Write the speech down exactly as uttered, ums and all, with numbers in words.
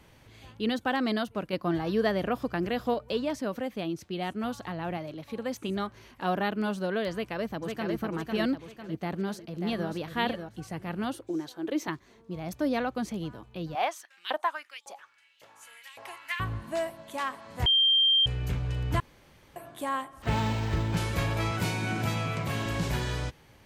Y no es para menos porque con la ayuda de Rojo Cangrejo, ella se ofrece a inspirarnos a la hora de elegir destino, a ahorrarnos dolores de cabeza buscando información, quitarnos el miedo a viajar y sacarnos una sonrisa. Mira, esto ya lo ha conseguido. Ella es Marta Goicoechea.